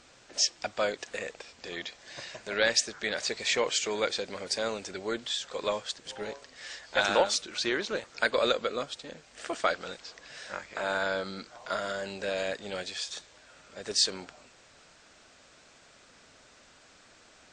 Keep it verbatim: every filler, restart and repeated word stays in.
It's about it, dude. The rest has been, I took a short stroll outside my hotel into the woods, got lost, it was great. Got um, lost? Seriously? I got a little bit lost, yeah, for five minutes. Okay. Um, and, uh, you know, I just, I did some